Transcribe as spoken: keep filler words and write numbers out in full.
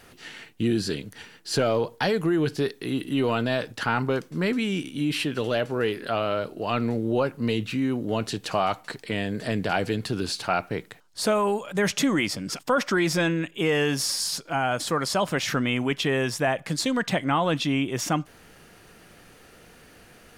using. So I agree with the, you on that, Tom, but maybe you should elaborate uh, on what made you want to talk and, and dive into this topic. So there's two reasons. First reason is uh, sort of selfish for me, which is that consumer technology is something